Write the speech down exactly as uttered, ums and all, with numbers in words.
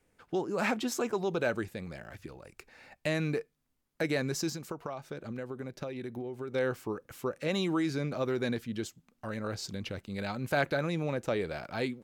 Well, you'll have just like a little bit of everything there, I feel like. And again, this isn't for profit. I'm never going to tell you to go over there for, for any reason other than if you just are interested in checking it out. In fact, I don't even want to tell you that. I